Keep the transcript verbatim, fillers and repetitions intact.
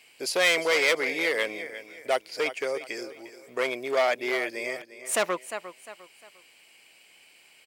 The same way every year, and Doctor Sachuk is bringing new ideas in. Several, several, several, several.